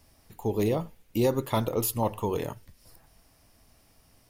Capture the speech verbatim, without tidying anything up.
Korea, eher bekannt als Nordkorea.